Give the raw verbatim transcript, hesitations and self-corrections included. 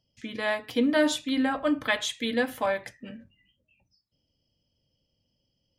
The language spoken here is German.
Spiele, Kinderspiele und Brettspiele folgten.